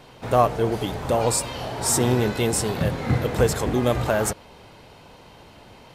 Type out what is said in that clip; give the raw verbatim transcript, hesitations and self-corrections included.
Thought there would be dolls singing and dancing at a place called Luna Plaza.